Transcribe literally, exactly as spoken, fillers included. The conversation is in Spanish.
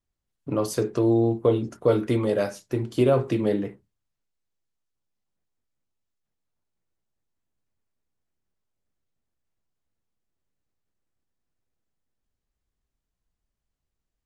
No sé tú cuál, cuál team eras, ¿Team Kira o Team L?